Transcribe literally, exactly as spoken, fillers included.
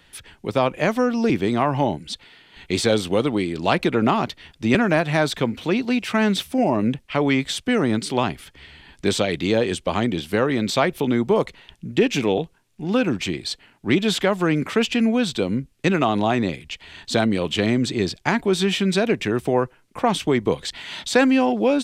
without ever leaving our homes. He says whether we like it or not, the Internet has completely transformed how we experience life. This idea is behind his very insightful new book, Digital Liturgies, Rediscovering Christian Wisdom in an Online Age. Samuel James is Acquisitions Editor for Crossway Books. Samuel, was